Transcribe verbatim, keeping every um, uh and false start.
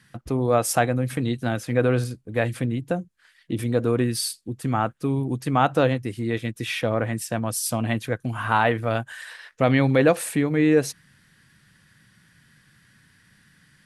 Ultimato, a saga do infinito, né? Os Vingadores Guerra Infinita e Vingadores Ultimato. Ultimato a gente ri, a gente chora, a gente se emociona, a gente fica com raiva. Pra mim, o melhor filme, assim,